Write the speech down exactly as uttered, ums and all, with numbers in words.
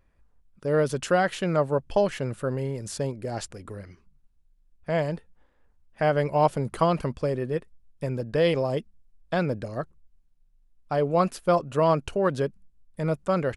There is attraction of repulsion for me in Saint Ghastly Grim. And, having often contemplated it in the daylight and the dark, I once felt drawn towards it in a thunder